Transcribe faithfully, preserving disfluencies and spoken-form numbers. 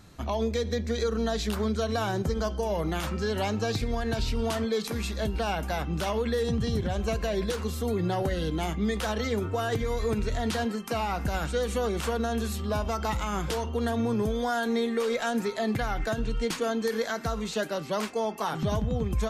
A wu nge titwi I ri na xivundza laha ndzi nga kona. Ndzi rhandza xin'wana na xin'wana lexi u xi endlaka. Ndhawu leyi ndzi yi rhandzaka hi le kusuhi na wena. Minkarhi hinkwayo u ndzi endla ndzi tsaka. Sweswo hi swona ndzi swi lavaka a. Ku na munhu un'wana loyi a ndzi endlaka ndzi titwa ndzi ri aka vuxaka bya nkoka bya vuntshwa.